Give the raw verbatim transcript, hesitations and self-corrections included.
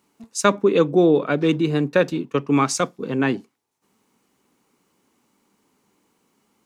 sappo e go'o a ɓeydi hen tati tottuma sappo e naayi.